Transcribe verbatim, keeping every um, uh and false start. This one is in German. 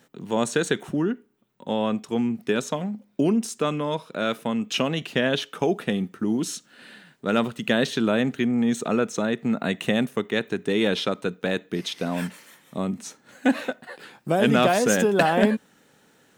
War sehr, sehr cool. Und drum der Song. Und dann noch äh, von Johnny Cash, Cocaine Blues, weil einfach die geilste Line drin ist aller Zeiten: I can't forget the day I shut that bad bitch down. Und weil die geilste said. Line